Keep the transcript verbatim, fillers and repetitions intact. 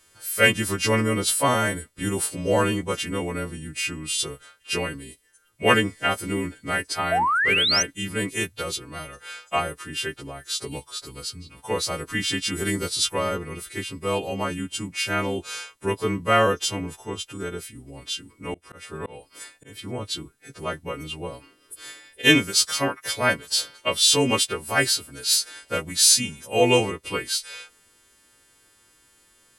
Thank you for joining me on this fine, beautiful morning, but you know, whenever you choose to join me. Morning, afternoon, nighttime, late at night, evening, it doesn't matter. I appreciate the likes, the looks, the listens. And of course, I'd appreciate you hitting that subscribe and notification bell on my YouTube channel, Brooklyn Baritone. Of course, do that if you want to. No pressure at all. And if you want to, hit the like button as well. In this current climate of so much divisiveness that we see all over the place,